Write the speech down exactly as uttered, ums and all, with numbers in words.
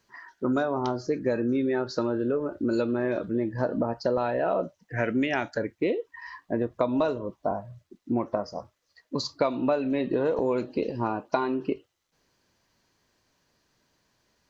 तो मैं वहां से गर्मी में, आप समझ लो, मतलब मैं अपने घर बाहर चला आया और घर में आकर के जो कंबल होता है मोटा सा, उस कंबल में जो है ओढ़ के, हाँ तान के।